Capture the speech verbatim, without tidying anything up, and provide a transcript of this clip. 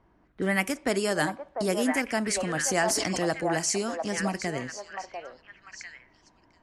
Durant aquest període, hi hagué intercanvis comercials entre la població i els mercaders.